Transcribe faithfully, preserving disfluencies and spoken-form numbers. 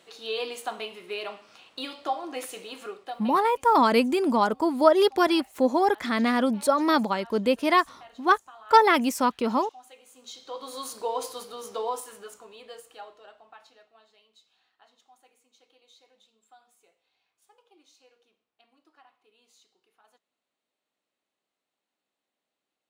que eles também viveram. E o tom desse livro também... मलाई त हरेक दिन घरको वरिपरि फोहोर खानाहरू जम्मा भएको देखेर वाक्क लागिसक्यो हौ। Consegue sentir todos os gostos dos doces, das comidas que a autora compartilha com a gente. A gente consegue sentir aquele cheiro de infância. Sabe aquele cheiro que é muito característico, que faz a